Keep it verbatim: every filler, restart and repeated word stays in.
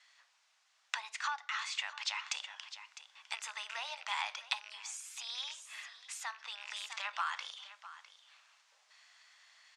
but it's called astral projecting. And so they lay in bed and you see something leave their body.